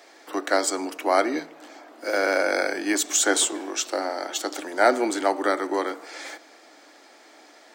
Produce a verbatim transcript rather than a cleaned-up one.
a Casa Mortuária e esse processo está, está terminado. Vamos inaugurar agora